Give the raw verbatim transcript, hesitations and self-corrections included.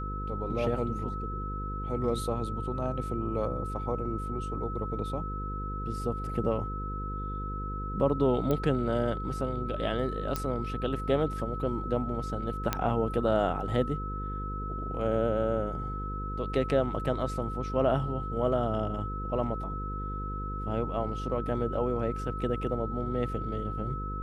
طب مش والله هياخدوا فلوس حلو. كتير. حلو، بس هيظبطونا يعني في ال... في حوار الفلوس والأجرة كده، صح؟ بالظبط كده اه. برضو ممكن آه، مثلا ج- يعني اصلا هو مش هيكلف جامد، فممكن جنبه مثلا نفتح قهوة كده على الهادي. و تو- كده كده مكان اصلا مفيهوش ولا قهوة ولا ولا مطعم، فهيبقى مشروع جامد قوي وهيكسب كده كده مضمون مية في المية، فاهم؟